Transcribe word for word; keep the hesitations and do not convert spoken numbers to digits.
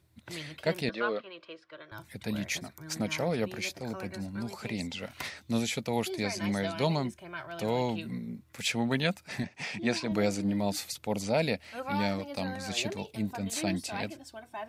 Как я делаю это лично? Сначала я прочитал и подумал, ну хрень же. Но за счет того, что я занимаюсь домом, то почему бы нет? Если бы я занимался в спортзале, я вот там зачитывал Intensity. Это